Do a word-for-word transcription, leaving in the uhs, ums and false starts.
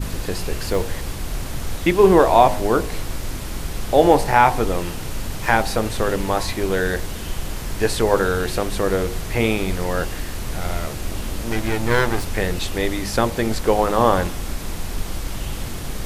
statistics. So people who are off work, almost half of them have some sort of muscular disorder or some sort of pain, or uh, maybe a nerve is pinched, maybe something's going on.